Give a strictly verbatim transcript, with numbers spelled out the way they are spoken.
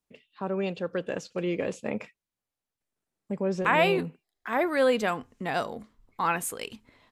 how do we interpret this? What do you guys think? Like, what does it I, mean? I really don't know, honestly.